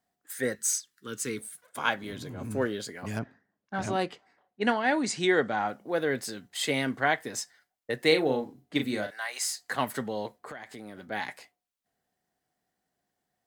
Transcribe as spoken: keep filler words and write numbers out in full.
Fitz, let's say five years ago, four years ago. Yeah. I was yep. like, you know, I always hear about, whether it's a sham practice, that they will give you a nice, comfortable cracking in the back.